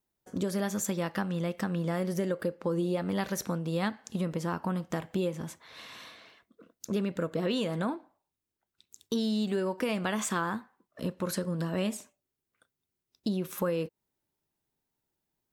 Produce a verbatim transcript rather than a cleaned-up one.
Yo se las hacía a Camila y Camila desde lo que podía me las respondía y yo empezaba a conectar piezas de mi propia vida, ¿no? Y luego quedé embarazada eh, por segunda vez y fue